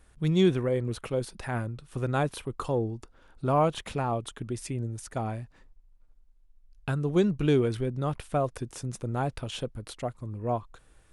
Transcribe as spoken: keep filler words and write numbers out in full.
We knew the rain was close at hand, for the nights were cold, large clouds could be seen in the sky, and the wind blew as we had not felt it since the night our ship had struck on the rock.